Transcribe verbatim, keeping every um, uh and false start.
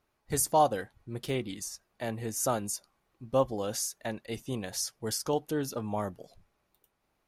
His father, Mechades, and his sons, Bupalus and Athenus, were sculptors of marble.